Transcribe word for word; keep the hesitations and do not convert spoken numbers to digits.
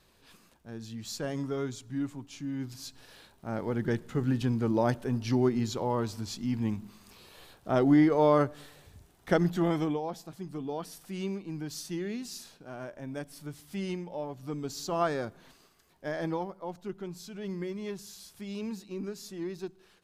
as you sang those beautiful truths. Uh, what a great privilege and delight and joy is ours this evening. Uh, we are coming to one of the last, I think the last theme in this series, uh, and that's the theme of the Messiah. And after considering many themes in this series, it